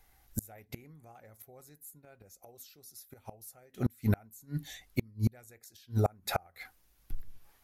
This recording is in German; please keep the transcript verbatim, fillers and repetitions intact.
Seitdem war er Vorsitzender des Ausschusses für Haushalt und Finanzen im Niedersächsischen Landtag.